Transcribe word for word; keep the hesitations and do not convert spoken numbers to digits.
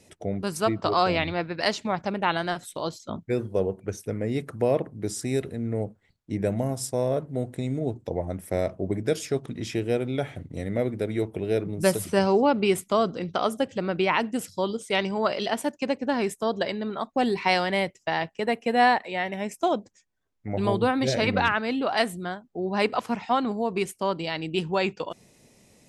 تكون بالضبط، بصيبة اه يعني ثانية. ما بيبقاش معتمد على نفسه اصلا. بالضبط، بس لما يكبر بصير انه اذا ما صاد ممكن يموت طبعا، ف وبقدرش ياكل اشي غير اللحم، يعني ما بقدر ياكل غير من بس صيد. هو بيصطاد، انت قصدك لما بيعجز خالص؟ يعني هو الاسد كده كده هيصطاد لان من اقوى الحيوانات، فكده كده يعني هيصطاد. ما هو مش الموضوع مش هيبقى دائما. عامل له ازمة، وهيبقى فرحان وهو بيصطاد، يعني دي هوايته.